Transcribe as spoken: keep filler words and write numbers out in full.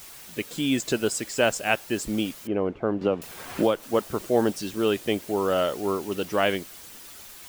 the keys to the success at this meet, you know, in terms of what, what performances really think were, uh, were, were the driving